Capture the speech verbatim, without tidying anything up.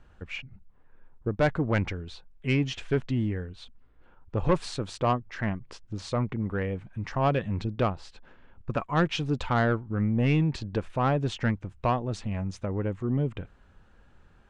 Rebecca Winters, aged fifty years. The hoofs of stock tramped the sunken grave and trod it into dust, but the arch of the tire remained to defy the strength of thoughtless hands that would have removed it.